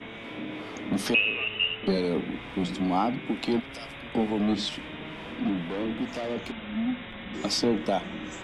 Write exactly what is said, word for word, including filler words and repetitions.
O Fernando era acostumado porque ele estava com compromisso no banco e estava querendo acertar.